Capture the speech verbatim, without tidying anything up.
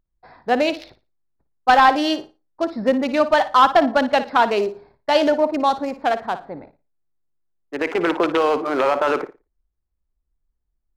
रमेश, पराली कुछ जिंदगियों पर आतंक बनकर छा गई, कई लोगों की मौत हुई सड़क हादसे में। देखिए, बिल्कुल जो लगातार जो